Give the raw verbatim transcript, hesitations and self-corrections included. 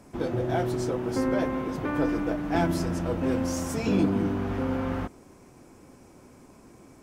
And the absence of respect is because of the absence of them seeing you